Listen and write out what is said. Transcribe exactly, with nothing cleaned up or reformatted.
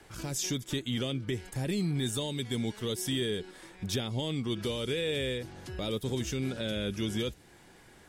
مشخص شد که ایران بهترین نظام دموکراسی جهان رو داره و البته خب ایشون جزئیات